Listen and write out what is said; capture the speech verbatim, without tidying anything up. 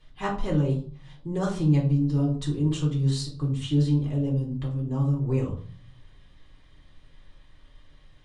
Happily, nothing had been done to introduce the confusing element of another will.